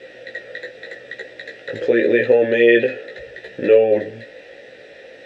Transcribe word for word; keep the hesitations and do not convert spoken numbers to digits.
Completely homemade, no